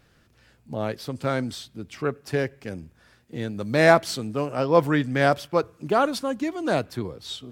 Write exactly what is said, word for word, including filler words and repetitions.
My sometimes the triptych and, and the maps, and don't, I love reading maps, but God has not given that to us.